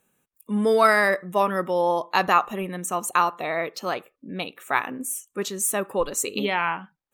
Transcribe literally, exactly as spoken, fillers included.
more vulnerable about putting themselves out there to like make friends, which is so cool to see. Yeah.